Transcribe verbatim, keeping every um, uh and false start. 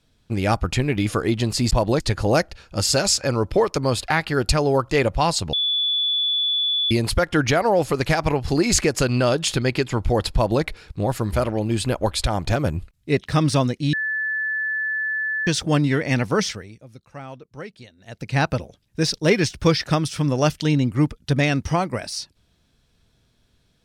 The opportunity for agencies public to collect, assess, and report the most accurate telework data possible. The Inspector General for the Capitol Police gets a nudge to make its reports public. More from Federal News Network's Tom Temin. It comes on the eve just one-year anniversary of the crowd break-in at the Capitol. This latest push comes from the left-leaning group Demand Progress.